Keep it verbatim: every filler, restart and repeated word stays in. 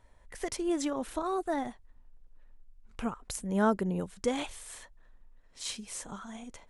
that he is your father. Perhaps in the agony of death," she sighed,